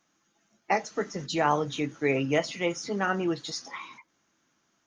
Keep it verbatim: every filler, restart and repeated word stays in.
Experts of geology agree: yesterday's tsunami was just